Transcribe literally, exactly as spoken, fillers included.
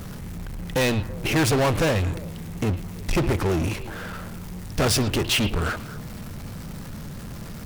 And here's the one thing, it typically doesn't get cheaper.